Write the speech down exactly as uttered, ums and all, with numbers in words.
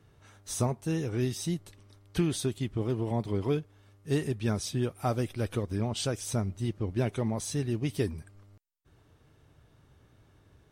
Santé, réussite, tout ce qui pourrait vous rendre heureux et, et bien sûr avec l'accordéon chaque samedi pour bien commencer les week-ends.